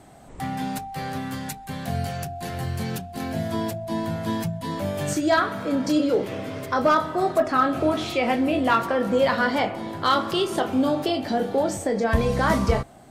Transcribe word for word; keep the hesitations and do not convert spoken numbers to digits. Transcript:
सिया इंटीरियो अब आपको पठानकोट शहर में लाकर दे रहा है आपके सपनों के घर को सजाने का जश्न।